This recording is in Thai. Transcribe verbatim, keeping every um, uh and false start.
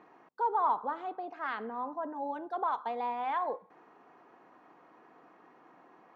ก็บอกว่าให้ไปถามน้องคนนู้นก็บอกไปแล้ว